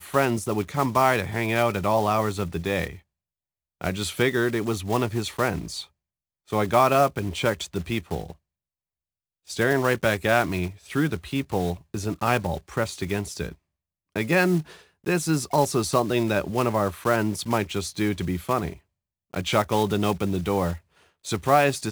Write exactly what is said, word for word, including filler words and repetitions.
friends that would come by to hang out at all hours of the day. I just figured it was one of his friends. So I got up and checked the peephole. Staring right back at me through the peephole is an eyeball pressed against it. Again, this is also something that one of our friends might just do to be funny. I chuckled and opened the door, surprised to